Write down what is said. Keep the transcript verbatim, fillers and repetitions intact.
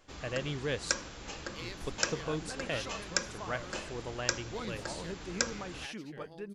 At any risk, he put the boat's head direct for the landing place. Ball hit the heel of my shoe, but didn't